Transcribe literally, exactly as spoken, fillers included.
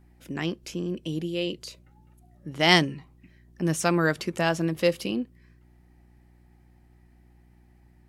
of nineteen eighty-eight. Then, in the summer of two thousand fifteen,